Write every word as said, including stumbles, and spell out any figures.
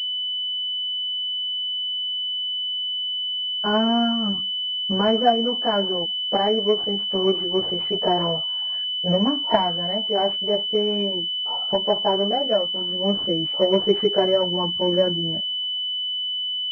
Ah, mas aí no caso, para ir vocês todos, vocês ficaram numa casa, né? Que eu acho que deve ter comportado melhor todos vocês. Ou vocês ficaram em alguma pousadinha.